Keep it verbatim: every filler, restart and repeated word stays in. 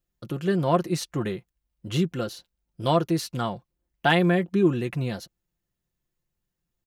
हातूंतले north east today, जी plus, north east नाव, time ऍटबी उल्लेखनीय आसात.